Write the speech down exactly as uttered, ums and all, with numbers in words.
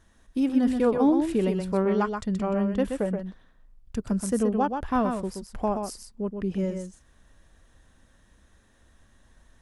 even if your own feelings were reluctant or indifferent, to consider what powerful supports would be his.